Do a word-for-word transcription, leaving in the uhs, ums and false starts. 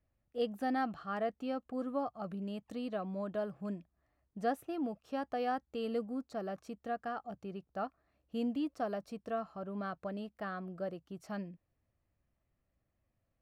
एकजना भारतीय पूर्व अभिनेत्री र मोडल हुन् जसले मुख्यतया तेलुगु चलचित्रका अतिरिक्त हिन्दी चलचित्रहरूमा पनि काम गरेकी छन्।